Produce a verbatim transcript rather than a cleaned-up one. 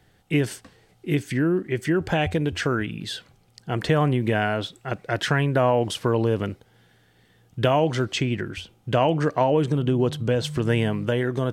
If if you're if you're packing the trees, I'm telling you guys, I, I train dogs for a living. Dogs are cheaters. Dogs are always going to do what's best for them. They are going to